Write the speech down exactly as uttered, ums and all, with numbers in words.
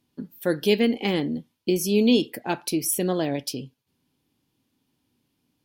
for given n is unique up to similarity.